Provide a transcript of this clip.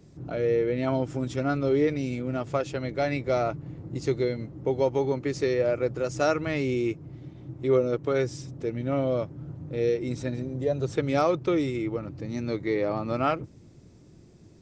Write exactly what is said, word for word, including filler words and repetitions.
eh, veníamos funcionando bien y una falla mecánica hizo que poco a poco empiece a retrasarme y, y bueno, después terminó eh, incendiándose mi auto y bueno, teniendo que abandonar.